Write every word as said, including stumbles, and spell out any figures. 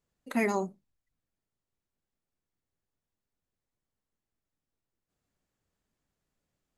खड़ा हो।